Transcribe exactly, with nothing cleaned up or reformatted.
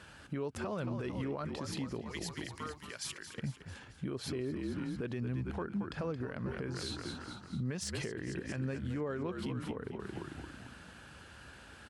You will tell him that you want to see the waste paper of yesterday. You will say that an important telegram has miscarried and that you are looking for it.